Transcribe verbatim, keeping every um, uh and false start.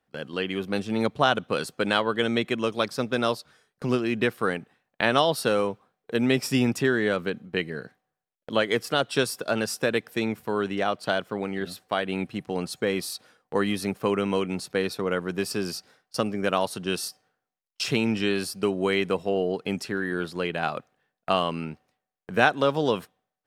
that lady was mentioning a platypus, but now we're going to make it look like something else completely different. And also, it makes the interior of it bigger. Like, it's not just an aesthetic thing for the outside for when you're yeah. fighting people in space or using photo mode in space or whatever. This is something that also just changes the way the whole interior is laid out. Um, that level of